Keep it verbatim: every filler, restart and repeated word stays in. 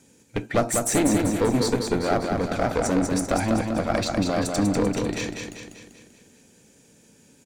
Mit Platz zehn im Verfolgungswettbewerb übertraf er seine bis dahin erreichten Leistungen deutlich.